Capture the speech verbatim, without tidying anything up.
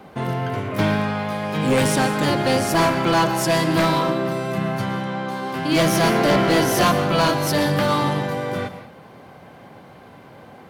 Je za tebe zaplaceno, je za tebe zaplaceno.